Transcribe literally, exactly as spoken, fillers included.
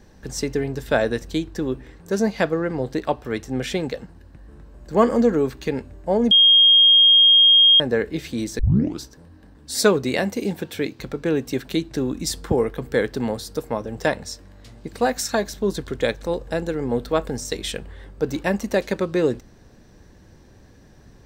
considering the fact that K two doesn't have a remotely operated machine gun. The one on the roof can only be commander if he is exposed. So the anti-infantry capability of K two is poor compared to most of modern tanks. It lacks high explosive projectile and a remote weapon station, but the anti-tank capability